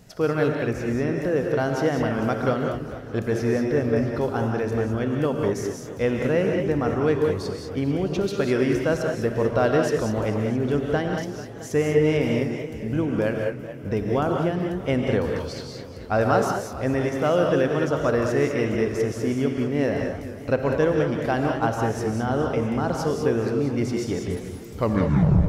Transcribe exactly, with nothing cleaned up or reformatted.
Fueron el presidente de Francia, Emmanuel Macron, el presidente de México, Andrés Manuel López, el rey de Marruecos y muchos periodistas de portales como el New York Times, C N N, Bloomberg, The Guardian, entre otros. Además, en el listado de teléfonos aparece el de Cecilio Pineda, reportero mexicano asesinado en marzo de dos mil diecisiete.